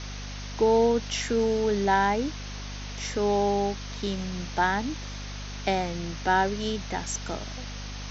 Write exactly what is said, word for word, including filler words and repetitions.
Goh Chiew Lye Cheo Kim Ban and Barry Desker